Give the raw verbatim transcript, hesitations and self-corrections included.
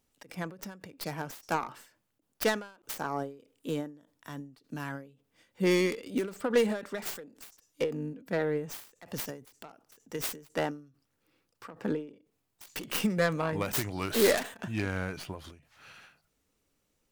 the Campbelltown Picture House staff, Gemma, Sally, Ian and Mary, who you'll have probably heard referenced in various episodes, but this is them properly speaking their minds. Letting loose. Yeah. Yeah, it's lovely.